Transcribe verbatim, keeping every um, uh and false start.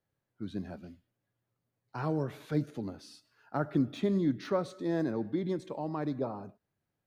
who's in heaven. Our faithfulness, our continued trust in and obedience to Almighty God